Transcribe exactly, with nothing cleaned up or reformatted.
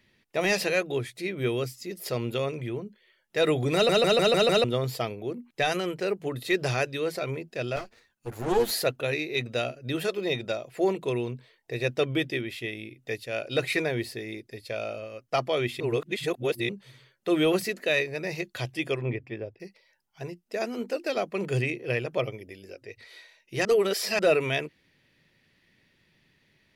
त्यामुळे ह्या सगळ्या गोष्टी व्यवस्थित समजावून घेऊन त्या रुग्णाला समजावून सांगून त्यानंतर पुढचे दहा दिवस आम्ही त्याला रोज सकाळी एकदा दिवसातून एकदा फोन करून त्याच्या तब्येतीविषयी, त्याच्या लक्षणाविषयी, त्याच्या तापाविषयी तो व्यवस्थित काय का नाही हे खात्री करून घेतली जाते आणि त्यानंतर त्याला आपण घरी राहायला परवानगी दिली जाते. या दरम्यान